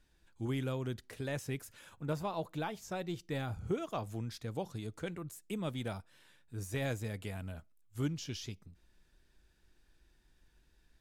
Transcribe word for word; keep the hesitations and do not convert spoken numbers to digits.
Reloaded Classics. Und das war auch gleichzeitig der Hörerwunsch der Woche. Ihr könnt uns immer wieder sehr, sehr gerne Wünsche schicken.